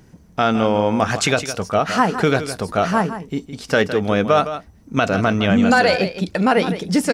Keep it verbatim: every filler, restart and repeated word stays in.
あの、まあ、はちがつとか、はい、くがつとか、はい、行きたいと思えばまだ間に合います。まだ行き、まだ行き、実